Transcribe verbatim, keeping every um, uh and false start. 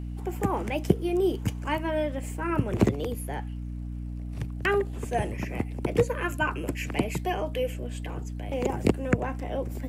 before. Make it unique. I've added a farm underneath it. Now furnish it. It doesn't have that much space, but it'll do for a start space. Okay, that's going to wrap it up for